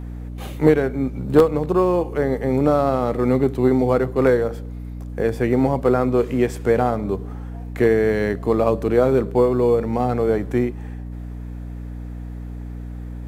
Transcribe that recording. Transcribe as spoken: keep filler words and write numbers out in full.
Mire, yo, nosotros en, en una reunión que tuvimos varios colegas, eh, seguimos apelando y esperando que con las autoridades del pueblo hermano de Haití